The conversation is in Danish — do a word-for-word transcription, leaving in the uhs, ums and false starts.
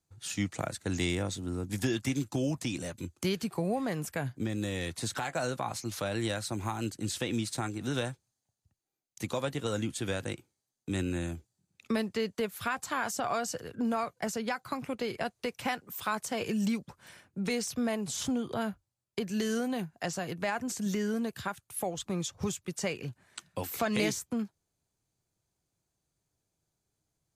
sygeplejersker, læger osv. Vi ved, det er den gode del af dem. Det er de gode mennesker. Men øh, til skræk og advarsel for alle jer, som har en, en svag mistanke. Ved hvad? Det kan godt være, de redder liv til hverdag, men... Øh, Men det, det fratager sig også nok... Altså, jeg konkluderer, det kan fratage liv, hvis man snyder et ledende, altså et verdens ledende kræftforskningshospital okay. for næsten